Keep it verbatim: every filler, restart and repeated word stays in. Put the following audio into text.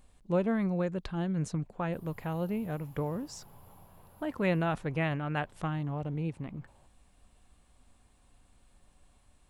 loitering away the time in some quiet locality out of doors, likely enough again on that fine autumn evening.